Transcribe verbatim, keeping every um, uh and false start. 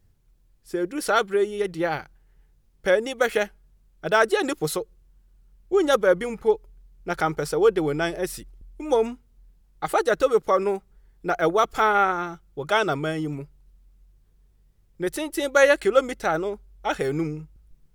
sɛ edu saa bere yi deɛ a paani bɛhwɛ adagye nni po so wonya baabi mpo na kampɛ sɛ wode wo nan asi mmom Afagyato bepɔ no na ɛwa paa wɔ Ghana man yi mu ne tenten bɛyɛ kilomita no ahanum